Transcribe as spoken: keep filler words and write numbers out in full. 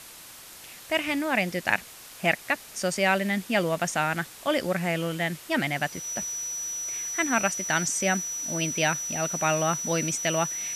Perheen nuorin tytär, herkkä, sosiaalinen ja luova Saana, oli urheilullinen ja menevä tyttö. Hän harrasti tanssia, uintia, jalkapalloa, voimistelua